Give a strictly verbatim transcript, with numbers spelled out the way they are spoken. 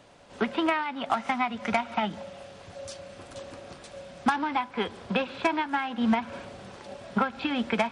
内側にお下がりください。まもなく列車が参ります。ご注意ください。